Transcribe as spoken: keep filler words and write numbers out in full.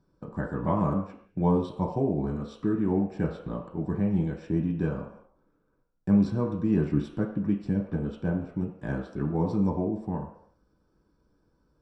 A Cracker Lodge was a hole in a sturdy old chestnut overhanging a shady dell, and was held to be as respectably kept an establishment as there was in the whole farm.